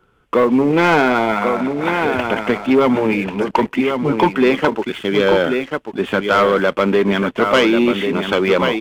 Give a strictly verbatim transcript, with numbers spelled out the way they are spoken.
con una, con una perspectiva muy muy, compleja, muy compleja porque se había compleja porque desatado la pandemia en nuestro país y no sabíamos